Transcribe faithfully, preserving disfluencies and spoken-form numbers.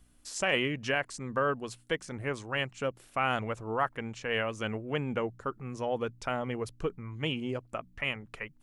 Say, Jackson Bird was fixin' his ranch up fine with rocking chairs and window curtains all the time he was puttin' me up the pancake